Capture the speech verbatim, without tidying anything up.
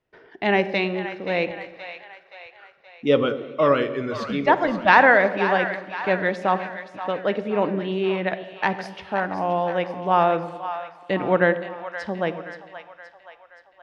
And I think, like Yeah, but alright, in the it's scheme of definitely better if you, like, give yourself the like, if you don't need external, like, love in order to, like